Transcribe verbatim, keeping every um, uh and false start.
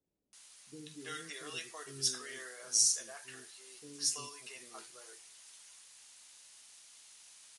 During the early part of his career as an actor, he slowly gained popularity.